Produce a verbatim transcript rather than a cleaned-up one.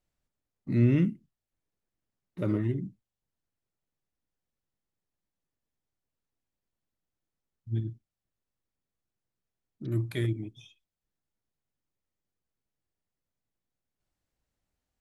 امم. تمام. مم. اوكي ماشي.